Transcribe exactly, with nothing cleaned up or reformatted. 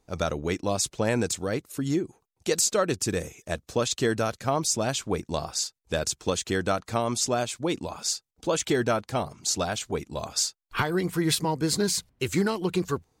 about a weight loss plan that's right for you. Get started today at plushcare.com slash weight loss. That's plushcare.com slash weight loss. plushcare.com slash weight loss. Hiring for your small business? If you're not looking for